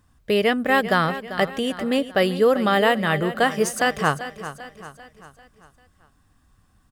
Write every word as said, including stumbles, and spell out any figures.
पेरम्ब्रा गाँव अतीत में पय्योरमाला नाडु का हिस्सा था।